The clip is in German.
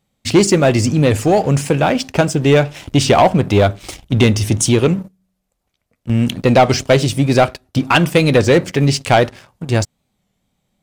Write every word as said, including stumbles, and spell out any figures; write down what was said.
Ich lese dir mal diese E-Mail vor und vielleicht kannst du dir, dich ja auch mit der identifizieren. Denn da bespreche ich, wie gesagt, die Anfänge der Selbstständigkeit und die hast